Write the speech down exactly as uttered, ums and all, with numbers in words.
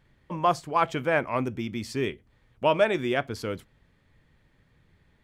A must-watch event on the B B C. While many of the episodes